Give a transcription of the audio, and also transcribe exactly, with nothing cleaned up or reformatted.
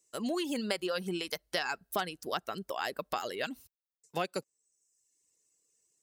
muihin medioihin liitettyä fanituotantoa aika paljon. Vaikka